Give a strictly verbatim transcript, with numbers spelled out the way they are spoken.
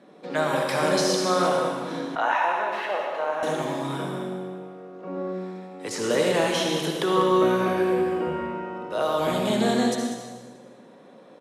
Now I kinda smile, I haven't felt that in a while. It's late, I hear the door bell ringing and it's